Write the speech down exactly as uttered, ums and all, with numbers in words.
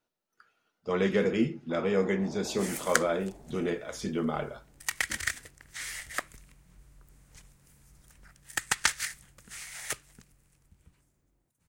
Dans les galeries, la réorganisation du travail donnait assez de mal.